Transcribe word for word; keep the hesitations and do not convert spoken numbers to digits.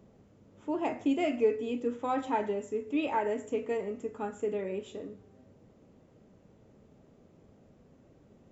Foo had pleaded guilty to four charges with three others taken into consideration